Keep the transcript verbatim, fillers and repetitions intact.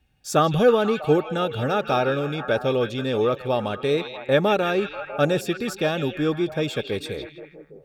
સાંભળવાની ખોટના ઘણા કારણોની પેથોલોજીને ઓળખવા માટે એમઆરઆઈ અને સીટી સ્કેન ઉપયોગી થઈ શકે છે.